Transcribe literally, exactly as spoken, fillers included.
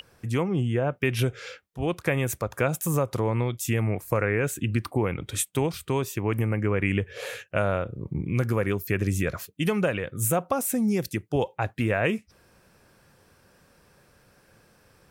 Идем, и я, опять же, под конец подкаста затрону тему эф эр эс и биткоина, то есть то, что сегодня наговорили, э, наговорил Федрезерв. Идем далее. Запасы нефти по эй пи ай